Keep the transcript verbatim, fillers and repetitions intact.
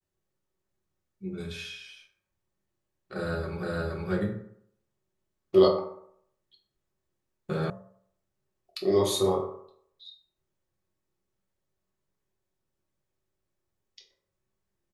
مش آه مه- مهاجم. لا. آه نص ملعب.